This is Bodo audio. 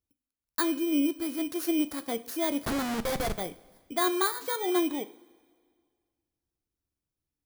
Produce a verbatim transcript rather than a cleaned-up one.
आं दिनैनि प्रेजेन्टेसननि थाखाय थियारि खालामनो बावगारबाय। दा मा जाबावनांगौ?